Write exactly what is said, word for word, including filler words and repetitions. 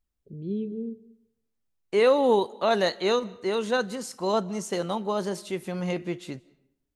Comigo. Eu, olha, eu, eu já discordo nisso aí. Eu não gosto de assistir filme repetido.